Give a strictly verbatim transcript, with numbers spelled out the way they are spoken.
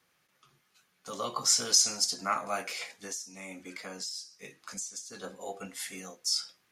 The local citizens did not like this name because it consisted of open fields.